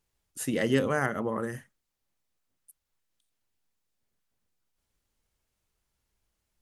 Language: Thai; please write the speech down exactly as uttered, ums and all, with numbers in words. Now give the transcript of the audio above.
เสียเยอะมากอะบอกเลย